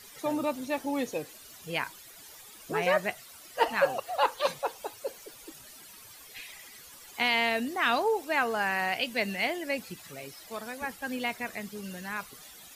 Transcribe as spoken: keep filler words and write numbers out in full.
Zonder dat we zeggen, hoe is het? Ja. Hoe maar ja, we, nou... uh, nou, wel, uh, ik ben de hele week ziek geweest. Vorige week was ik dan niet lekker en toen daarna